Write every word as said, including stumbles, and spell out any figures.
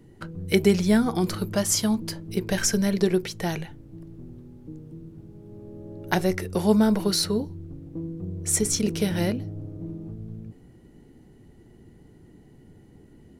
et des liens entre patientes et personnel de l'hôpital. Avec Romain Brosseau, Cécile Querel,